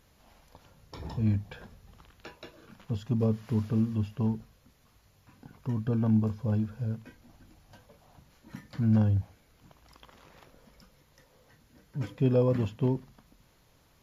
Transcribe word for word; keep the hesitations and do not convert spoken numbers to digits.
Eight. उसके बाद total दोस्तों टोटल नंबर फाइव है नाइन। उसके अलावा दोस्तों